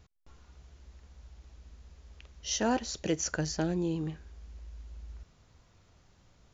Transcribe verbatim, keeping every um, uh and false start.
шар с предсказаниями